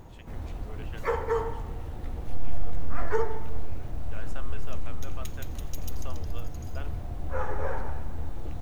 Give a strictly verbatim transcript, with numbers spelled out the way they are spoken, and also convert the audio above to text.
çekiyor çünkü böyle şeyler. Yani sen mesela pembe panter insan olsa der mi?